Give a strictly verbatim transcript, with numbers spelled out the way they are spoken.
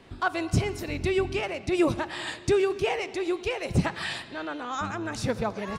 of intensity. Do you get it? Do you, do you get it? Do you get it? No, no, no, I'm not sure if y'all get it.